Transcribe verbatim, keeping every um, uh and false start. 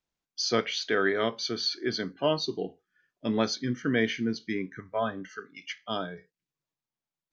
Such stereopsis is impossible unless information is being combined from each eye.